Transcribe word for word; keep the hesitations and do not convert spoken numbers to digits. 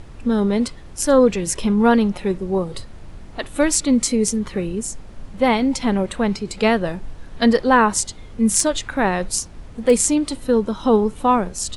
moment, soldiers came running through the wood, at first in twos and threes, then ten or twenty together, and at last in such crowds that they seemed to fill the whole forest.